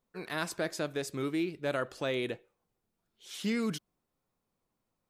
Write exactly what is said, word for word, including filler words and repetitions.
aspects of this movie that are played huge